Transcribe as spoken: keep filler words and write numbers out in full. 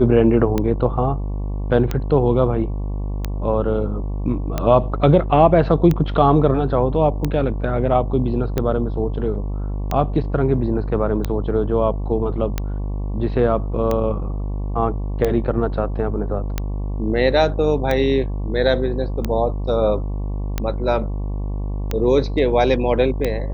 Branded होंगे तो हाँ बेनिफिट तो होगा भाई। और आप अगर आप ऐसा कोई कुछ काम करना चाहो तो आपको क्या लगता है, अगर आप कोई बिजनेस के बारे में सोच रहे हो, आप किस तरह के बिजनेस के बारे में सोच रहे हो जो आपको मतलब जिसे आप हाँ कैरी करना चाहते हैं अपने साथ? मेरा तो भाई मेरा बिजनेस तो बहुत अ, मतलब रोज के वाले मॉडल पे है।